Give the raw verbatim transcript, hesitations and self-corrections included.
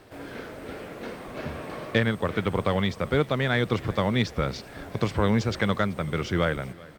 en el cuarteto protagonista. Pero también hay otros protagonistas, otros protagonistas que no cantan, pero sí bailan.